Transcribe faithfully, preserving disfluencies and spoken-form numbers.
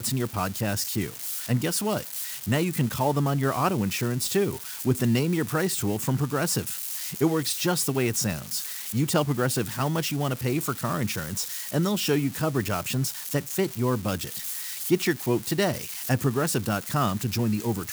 in your podcast queue. And guess what? Now you can call them on your auto insurance too with the Name Your Price tool from Progressive. It works just the way it sounds. You tell Progressive how much you want to pay for car insurance, and they'll show you coverage options that fit your budget. Get your quote today at Progressive dot com to join the over